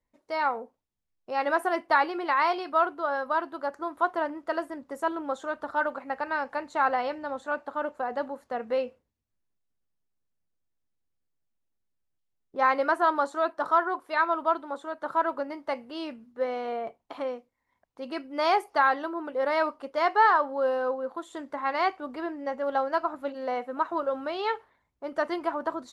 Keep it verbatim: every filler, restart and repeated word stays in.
بتاعه. يعني مثلا التعليم العالي برضو برضو جات لهم فترة ان انت لازم تسلم مشروع التخرج. احنا كان كانش على ايامنا مشروع التخرج في اداب وفي تربية. يعني مثلا مشروع التخرج في عملوا برضو مشروع التخرج ان انت تجيب تجيب ناس تعلمهم القراية والكتابة و- ويخشوا امتحانات وتجيب النت- ولو نجحوا في ال- في محو الأمية انت تنجح وتاخد